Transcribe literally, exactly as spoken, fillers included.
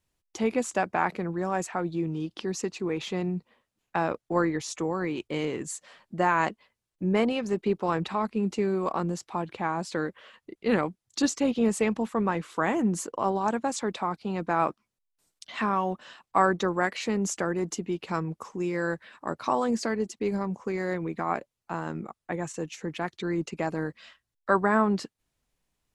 take a step back and realize how unique your situation uh, or your story is, that many of the people I'm talking to on this podcast, or, you know, just taking a sample from my friends, a lot of us are talking about how our direction started to become clear, our calling started to become clear, and we got, um, I guess, a trajectory together around